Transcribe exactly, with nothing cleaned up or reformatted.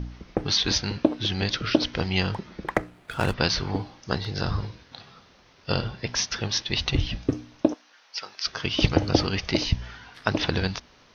Ihr müsst wissen, symmetrisch ist bei mir gerade bei so manchen Sachen äh, extremst wichtig. Sonst kriege ich manchmal so richtig Anfälle, wenn